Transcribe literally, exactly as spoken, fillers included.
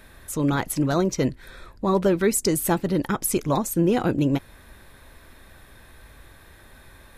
Knights in Wellington, while the Roosters suffered an upset loss in their opening match.